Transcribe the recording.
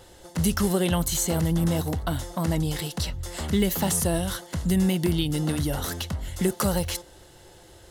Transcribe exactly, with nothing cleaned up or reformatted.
Découvrez l'anti-cerne numéro un en Amérique. L'effaceur de Maybelline New York. Le correcteur